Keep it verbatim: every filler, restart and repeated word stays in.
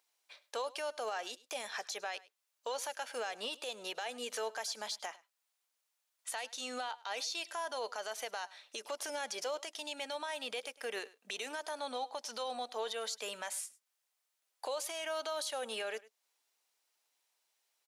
東京都は いってんはちばい、大阪府は にてんにばいに増加しました。最近は アイシー カードをかざせば遺骨が自動的に目の前に出てくるビル型の納骨堂も登場しています。厚生労働省による